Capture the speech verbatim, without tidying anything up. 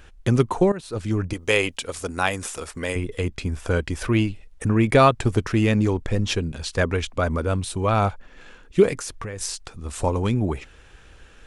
In the course of your debate of the ninth of May eighteen thirty-three, in regard to the triennial pension established by Madame Suard, you expressed the following wish.